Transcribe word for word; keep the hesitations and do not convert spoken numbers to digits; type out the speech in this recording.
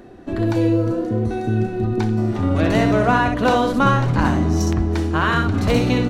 Whenever I close my eyes, I'm taking